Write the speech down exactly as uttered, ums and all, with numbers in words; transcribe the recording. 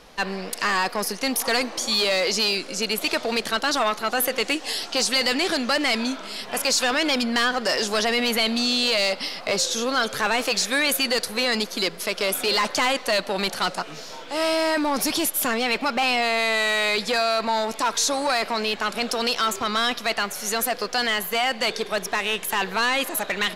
à consulter une psychologue, puis euh, j'ai décidé que pour mes trente ans, je vais avoir trente ans cet été, que je voulais devenir une bonne amie, parce que je suis vraiment une amie de marde, je vois jamais mes amis, euh, je suis toujours dans le travail, fait que je veux essayer de trouver un équilibre, fait que c'est la quête pour mes trente ans. Euh, mon Dieu, qu'est-ce qui s'en vient avec moi? Ben, il euh, y a mon talk show euh, qu'on est en train de tourner en ce moment, qui va être en diffusion cet automne à Z, qui est produit par Éric Salvaille, ça s'appelle Marie